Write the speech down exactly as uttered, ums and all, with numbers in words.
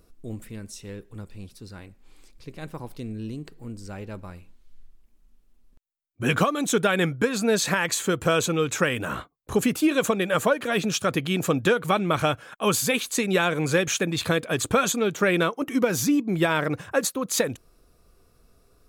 um finanziell unabhängig zu sein. Klick einfach auf den Link und sei dabei. Willkommen zu deinem Business Hacks für Personal Trainer. Profitiere von den erfolgreichen Strategien von Dirk Wannmacher aus sechzehn Jahren Selbstständigkeit als Personal Trainer und über sieben Jahren als Dozent.